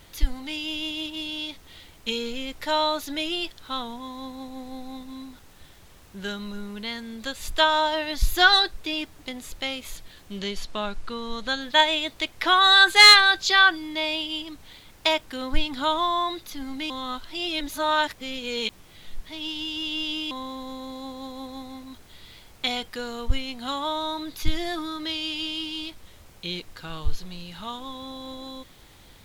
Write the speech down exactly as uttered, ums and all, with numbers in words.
to me, it calls me home. The moon and the stars so deep in space, they sparkle the light that calls out your name, echoing home to me. Home, echoing home to me, it calls me home.